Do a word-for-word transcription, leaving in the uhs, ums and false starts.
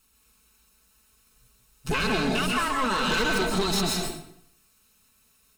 That is, that is a question.